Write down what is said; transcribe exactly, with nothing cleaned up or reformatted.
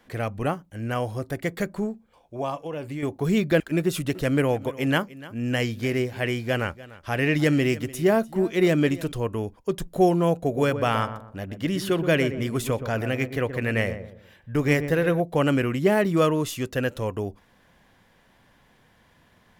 kirambura na uhotekekeku wa urathio kuhinga ni gicunje kia mirongo ina na igiri hari igana. Haririria mirigiti yaku iria meritu tondu utuko no kugwemba na digiri cia rugari ni gucoka thina gikiro kinene. Ndugeterere gukona miruri ya riua rucio tene tondu